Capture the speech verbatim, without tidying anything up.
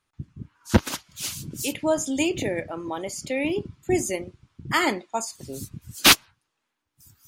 It was later a monastery, prison and hospital.